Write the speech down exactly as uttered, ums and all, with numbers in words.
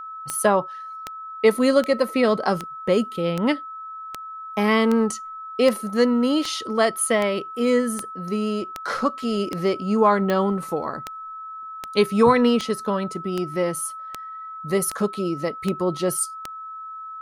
So if we look at the field of baking, and if the niche, let's say, is the cookie that you are known for, if your niche is going to be this, this cookie that people just